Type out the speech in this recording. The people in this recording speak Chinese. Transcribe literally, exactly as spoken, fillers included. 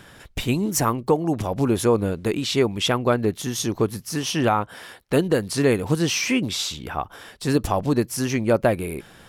平常公路跑步的时候呢的一些我们相关的知识或者知识啊等等之类的，或是讯息哈，就是跑步的资讯要带给